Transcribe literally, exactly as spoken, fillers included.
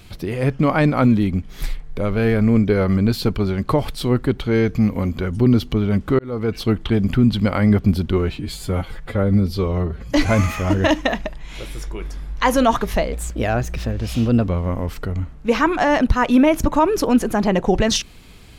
Er hätte nur ein Anliegen. Da wäre ja nun der Ministerpräsident Koch zurückgetreten und der Bundespräsident Köhler wird zurücktreten. Tun Sie mir ein, götten Sie durch. Ich sage, keine Sorge, keine Frage. Das ist gut. Also noch gefällt's. Ja, es gefällt. Das ist eine wunderbare Aufgabe. Wir haben äh, ein paar E-Mails bekommen zu uns ins Antenne Koblenz.